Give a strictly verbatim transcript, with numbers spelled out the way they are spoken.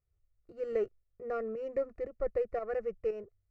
இல்லை, நான் மீண்டும் திருப்பத்தை தவறவிட்டேன்.